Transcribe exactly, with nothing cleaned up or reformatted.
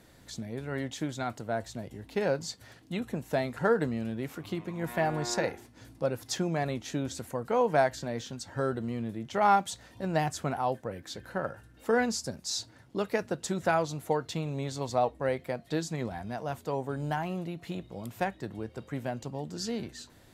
vaccinated or you choose not to vaccinate your kids, you can thank herd immunity for keeping your family safe. But if too many choose to forego vaccinations, herd immunity drops, and that's when outbreaks occur. For instance, look at the two thousand fourteen measles outbreak at Disneyland that left over ninety people infected with the preventable disease.